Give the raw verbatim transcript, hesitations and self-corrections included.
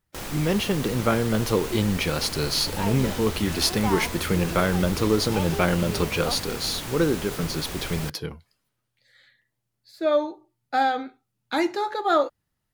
You mentioned environmental injustice, and in the book you distinguish between environmentalism and environmental justice. What are the differences between the two? So um, I talk about